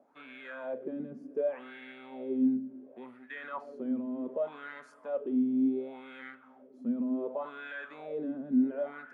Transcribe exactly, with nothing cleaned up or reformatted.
إياك نستعين اهدنا الصراط المستقيم صراط الذين أنعمت